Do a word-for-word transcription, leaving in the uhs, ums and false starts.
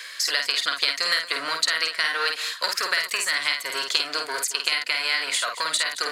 Születésnapját ünneplő Mocsáry Károly október tizenhetedikén Dubóczki Gergellyel és a Concerto